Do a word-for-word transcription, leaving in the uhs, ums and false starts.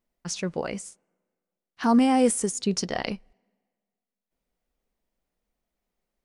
asked her voice. "How may I assist you today?"